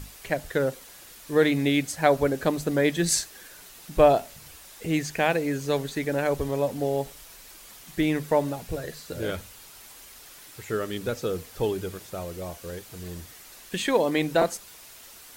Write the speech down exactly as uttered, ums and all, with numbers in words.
Kepka really needs help when it comes to majors, but his caddy is obviously going to help him a lot more being from that place. So. Yeah, for sure. I mean, that's a totally different style of golf, right? I mean, for sure. I mean, that's